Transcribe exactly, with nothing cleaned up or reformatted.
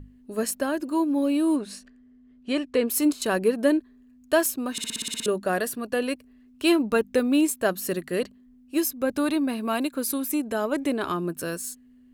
وۄستاد گوٚو مویوٗس ییٚلہ تٔمۍ سٕنٛدۍ شٲگردن تس مشہوٗر گلوکارس متعلق کٮ۪نٛہہ بدتمیز تبصرٕ کٔرۍ یس بطور مہمان خصوصی دعوت دنہٕ آمٕژ ٲس۔